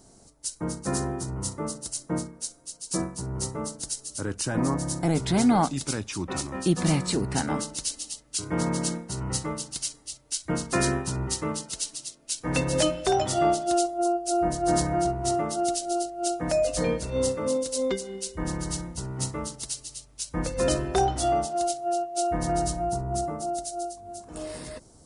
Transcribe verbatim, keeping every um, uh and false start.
Rečeno, rečeno i prećutano. I prećutano.